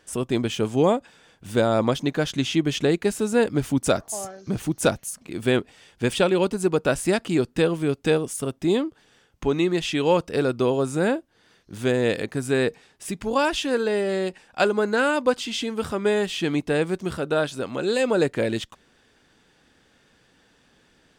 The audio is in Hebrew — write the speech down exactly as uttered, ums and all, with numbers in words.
סרטים בשבוע, ומה שנקרא שלישי בשלייקס הזה, מפוצץ. מפוצץ. ו- ואפשר לראות את זה בתעשייה, כי יותר ויותר סרטים פונים ישירות אל הדור הזה, וכזה סיפורה של uh, אלמנה בת שישים וחמש שמתאהבת מחדש, זה מלא מלא כאלה.